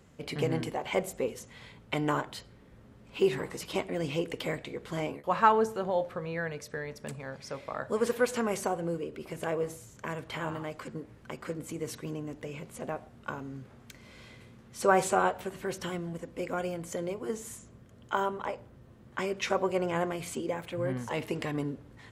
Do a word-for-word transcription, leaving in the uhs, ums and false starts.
to get mm-hmm. into that headspace and not hate her, because you can't really hate the character you're playing. Well, how was the whole premiere and experience been here so far? Well, it was the first time I saw the movie because I was out of town and I couldn't I couldn't see the screening that they had set up. Um, so I saw it for the first time with a big audience, and it was um, I I had trouble getting out of my seat afterwards. Mm-hmm. I think I'm in